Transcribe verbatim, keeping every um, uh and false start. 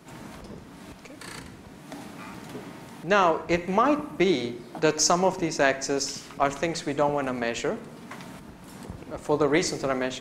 Okay. Now, it might be that some of these x's are things we don't want to measure for the reasons that I mentioned.